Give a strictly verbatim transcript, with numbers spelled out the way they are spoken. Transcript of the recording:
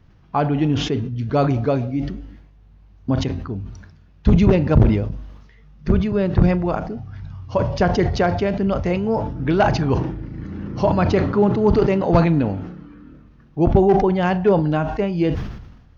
Ada jenis garis-garis gitu macam kum. Tujuan apa dia? Tujuan Tuhan buat tu hak cacat-cacat tu nak tengok gelap cerah. Hak macam kum tu untuk tengok warna. Rupa-rupanya ada menatang ia